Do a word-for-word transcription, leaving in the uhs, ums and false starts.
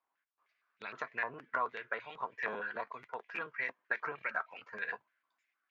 หลังจากนั้นเราเดินไปห้องของเธอและค้นพบเครื่องเพชรและเครื่องประดับของเธอ